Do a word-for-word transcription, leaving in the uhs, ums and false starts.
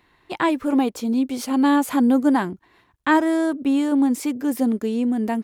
आय फोरमायथिनि बिसाना सान्नो गोनां, आरो बेयो मोनसे गोजोन गैयै मोन्दांथि।